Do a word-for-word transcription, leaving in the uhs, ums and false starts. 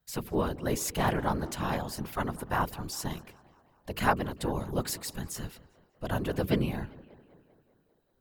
of wood lay scattered on the tiles in front of the bathroom sink. The cabinet door looks expensive, but under the veneer,